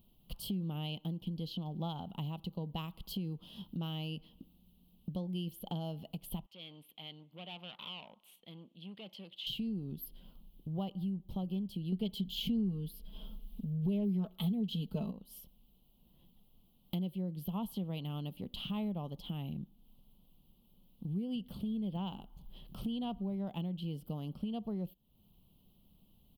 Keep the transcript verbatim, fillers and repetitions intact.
to my unconditional love. I have to go back to my beliefs of acceptance and whatever else. And you get to choose what you plug into. You get to choose where your energy goes. And if you're exhausted right now, and if you're tired all the time, really clean it up. Clean up where your energy is going. Clean up where you're